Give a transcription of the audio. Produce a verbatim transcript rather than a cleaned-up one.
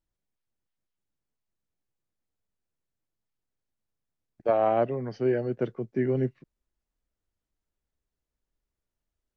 Claro, no se debía meter contigo ni...